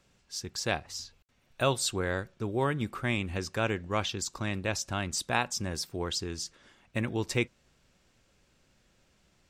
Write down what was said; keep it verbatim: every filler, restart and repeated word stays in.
Success. Elsewhere, the war in Ukraine has gutted Russia's clandestine Spetsnaz forces, and it will take